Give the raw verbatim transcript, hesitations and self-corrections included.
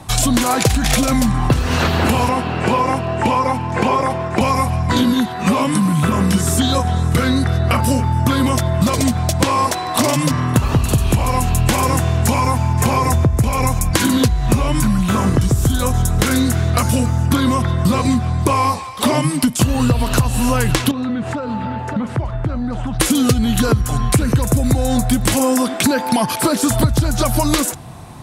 som jeg ikke kan glemme. Potter, potter, potter, potter, potter ind i lommen. Jeg siger, penge er problemer, lad dem bare komme. Potter, potter, potter, potter, potter ind i lommen. Jeg siger, penge er problemer, lad dem bare komme. Det troede jeg var krasset af, døde i min selv. Men fuck dem, jeg slog tiden ihjel. Tænker på måden, de prøvede at knække mig. Fængselsbetjent, jeg får lyst.